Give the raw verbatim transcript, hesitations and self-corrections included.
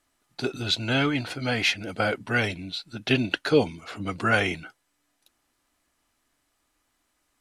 That there's no information about brains that didn't come from a brain.